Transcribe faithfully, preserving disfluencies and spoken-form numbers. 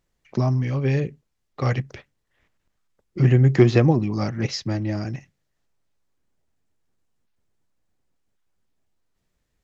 Aklanmıyor ve garip. Ölümü göze mi alıyorlar resmen yani?